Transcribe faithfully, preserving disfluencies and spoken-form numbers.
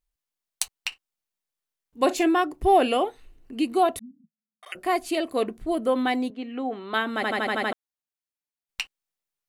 Boche mag polo gi got kaachiel kod puodho ma nigi lum ma